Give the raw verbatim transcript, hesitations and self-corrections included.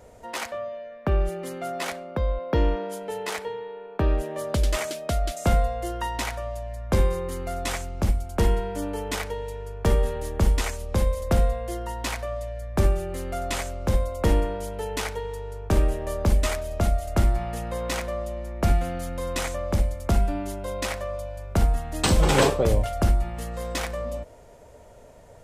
Ano kayo?